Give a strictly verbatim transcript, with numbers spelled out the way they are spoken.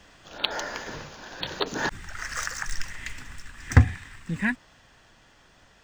你看。